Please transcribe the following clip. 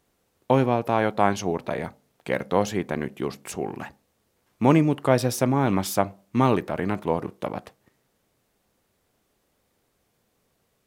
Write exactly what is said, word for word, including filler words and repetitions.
oivaltaa jotain suurta ja kertoo siitä nyt just sulle. Monimutkaisessa maailmassa mallitarinat lohduttavat.